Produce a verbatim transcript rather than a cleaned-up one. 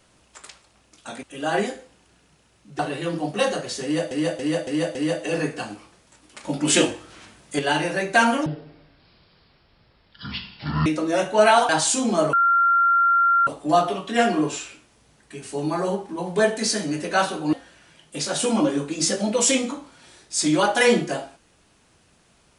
Aquí el área de la región completa, que sería, sería, sería, sería, sería el rectángulo. Conclusión, el área del rectángulo, treinta unidades cuadradas, la suma de los, los cuatro triángulos que forman los, los vértices, en este caso con esa suma me dio quince punto cinco. Si yo a treinta